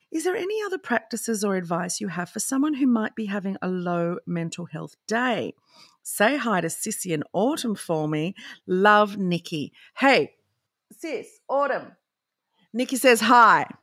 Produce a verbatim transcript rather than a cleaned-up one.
Is there any other practices or advice you have for someone who might be having a low mental health day? Say hi to Sissy and Autumn for me. Love, Nikki. Hey, Sis, Autumn. Nikki says hi.